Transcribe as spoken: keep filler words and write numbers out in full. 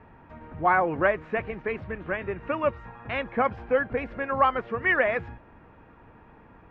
while Reds second baseman Brandon Phillips and Cubs third baseman Aramis Ramirez